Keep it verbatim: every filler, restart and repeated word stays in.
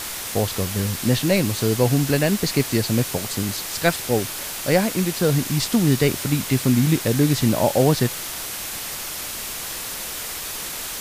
forsker ved Nationalmuseet, hvor hun blandt andet beskæftiger sig med fortidens skriftsprog. Og jeg har inviteret hende i studiet i dag, fordi det for nylig er lykkedes hende at oversætte